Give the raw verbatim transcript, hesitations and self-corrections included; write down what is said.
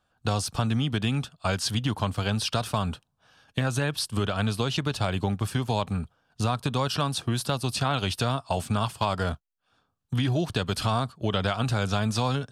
das pandemiebedingt als Videokonferenz stattfand. Er selbst würde eine solche Beteiligung befürworten, sagte Deutschlands höchster Sozialrichter auf Nachfrage. Wie hoch der Betrag oder der Anteil sein soll,